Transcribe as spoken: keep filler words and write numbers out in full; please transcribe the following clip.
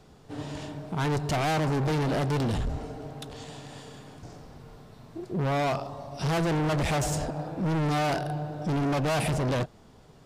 عن التعارض بين الأدلة. وهذا المبحث مما من المباحث التي